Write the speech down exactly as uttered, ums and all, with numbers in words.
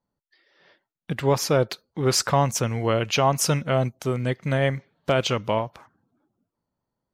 It was at Wisconsin where Johnson earned the nickname "Badger Bob".